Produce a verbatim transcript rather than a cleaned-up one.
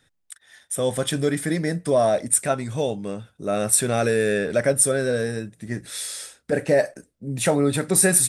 Stavo facendo riferimento a It's Coming Home, la nazionale, la canzone de- di- perché, diciamo, in un certo senso